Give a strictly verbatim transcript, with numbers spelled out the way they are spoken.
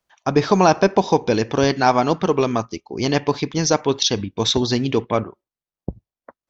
Abychom lépe pochopili projednávanou problematiku, je nepochybně zapotřebí posouzení dopadu.